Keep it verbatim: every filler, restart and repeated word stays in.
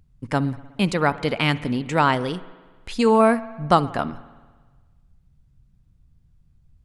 Bunkum, interrupted Anthony dryly. Pure bunkum.